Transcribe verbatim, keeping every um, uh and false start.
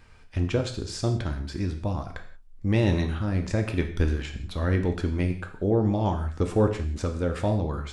And justice sometimes is bought. Men in high executive positions are able to make or mar the fortunes of their followers.